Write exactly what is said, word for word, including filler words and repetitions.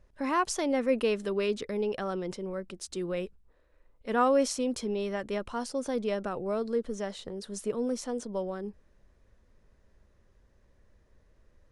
Perhaps I never gave the wage-earning element in work its due weight. It always seemed to me that the apostles' idea about worldly possessions was the only sensible one.